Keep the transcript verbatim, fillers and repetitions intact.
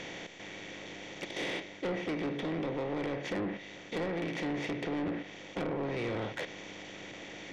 Ez ditut ondo gogoratzen erabiltzen zituen argudioak.